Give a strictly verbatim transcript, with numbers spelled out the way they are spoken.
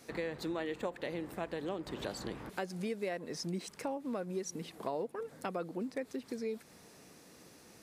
Also meine Tochter im Vater lohnt sich das nicht. Also wir werden es nicht kaufen, weil wir es nicht brauchen. Aber grundsätzlich gesehen